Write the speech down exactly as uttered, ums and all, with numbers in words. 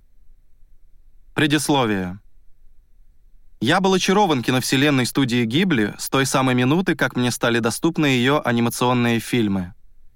Предисловие. Я был очарован киновселенной студии Гибли с той самой минуты, как мне стали доступны ее анимационные фильмы.